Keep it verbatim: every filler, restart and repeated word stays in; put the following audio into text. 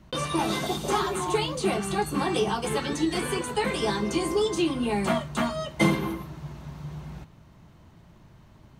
Tom's Train Trip starts Monday, August seventeenth at six thirty on Disney Junior